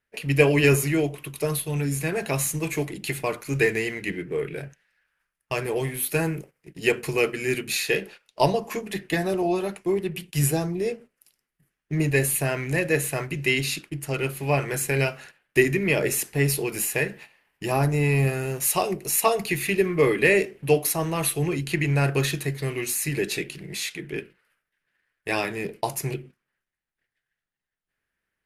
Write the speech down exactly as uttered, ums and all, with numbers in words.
Bir de o yazıyı okuduktan sonra izlemek aslında çok iki farklı deneyim gibi böyle. Hani o yüzden yapılabilir bir şey. Ama Kubrick genel olarak böyle bir gizemli mi desem ne desem bir değişik bir tarafı var. Mesela dedim ya A Space Odyssey. Yani e, san- sanki film böyle doksanlar sonu iki binler başı teknolojisiyle çekilmiş gibi. Yani altmış